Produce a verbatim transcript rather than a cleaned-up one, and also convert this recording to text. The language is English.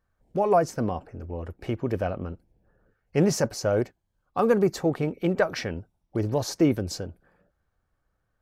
What lights them up in the world of people development? In this episode, I'm going to be talking induction with Ross Stevenson.